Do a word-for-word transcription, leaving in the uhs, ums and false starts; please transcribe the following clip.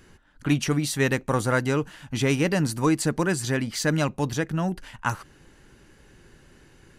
Klíčový svědek prozradil, že jeden z dvojice podezřelých se měl podřeknout a